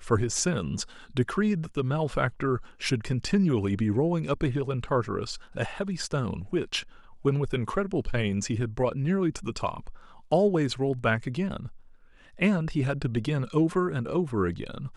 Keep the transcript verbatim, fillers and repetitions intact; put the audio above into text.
for his sins, decreed that the malefactor should continually be rolling up a hill in Tartarus a heavy stone which, when with incredible pains he had brought nearly to the top, always rolled back again. And he had to begin over and over again,